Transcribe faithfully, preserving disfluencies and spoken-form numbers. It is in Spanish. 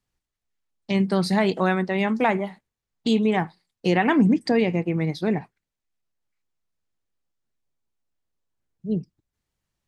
Entonces ahí obviamente habían playas y mira, era la misma historia que aquí en Venezuela. Sí.